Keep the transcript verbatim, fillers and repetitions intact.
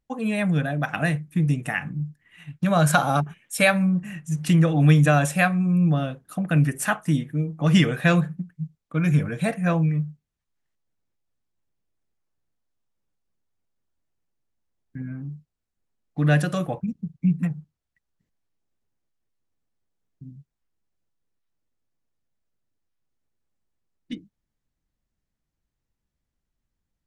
Quốc như em vừa nãy bảo đây, phim tình cảm, nhưng mà sợ xem trình độ của mình giờ xem mà không cần Việt sắp thì có có hiểu được không, có được hiểu được hết không? Ừ. Cuộc đời cho tôi quả quýt.